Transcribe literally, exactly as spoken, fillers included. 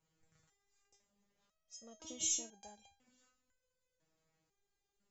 смотрящая вдаль